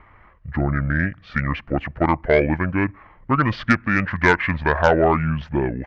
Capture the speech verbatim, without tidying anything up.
Joining me, senior sports reporter Paul Livingood. We're going to skip the introductions, the how are yous, the